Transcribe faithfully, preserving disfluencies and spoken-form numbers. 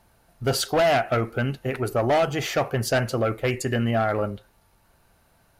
The Square opened it was the largest shopping centre located in the island.